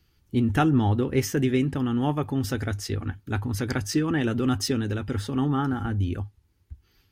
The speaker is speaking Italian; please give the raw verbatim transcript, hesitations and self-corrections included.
In tal modo essa diventa una nuova consacrazione. La consacrazione è la donazione della persona umana a Dio.